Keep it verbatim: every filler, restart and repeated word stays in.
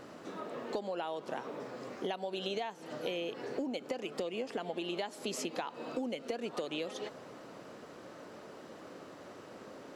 como la otra. La movilidad eh, une territorios, la movilidad física une territorios.